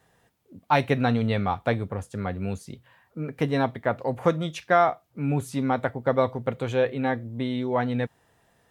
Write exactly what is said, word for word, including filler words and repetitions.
aj keď na ňu nemá, tak ju proste mať musí. Keď je napríklad obchodníčka, musí mať takú kabelku, pretože inak by ju ani ne...